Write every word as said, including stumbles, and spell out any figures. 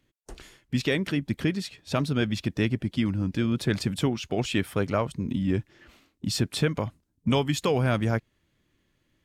Vi skal angribe det kritisk, samtidig med, at vi skal dække begivenheden. Det udtalte T V to's sportschef Frederik Lausen i, i september. Når vi står her, vi har